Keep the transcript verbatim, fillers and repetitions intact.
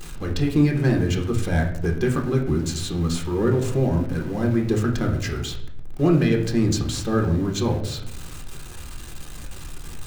by taking advantage of the fact that different liquids assume a spheroidal form at widely different temperatures, one may obtain some startling results.